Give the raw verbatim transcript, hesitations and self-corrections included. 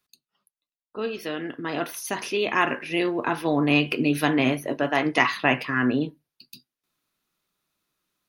Gwyddwn mai wrth syllu ar ryw afonig neu fynydd y byddai'n dechrau canu.